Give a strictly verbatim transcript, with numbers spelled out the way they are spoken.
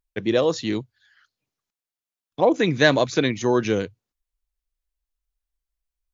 They beat L S U. I don't think them upsetting Georgia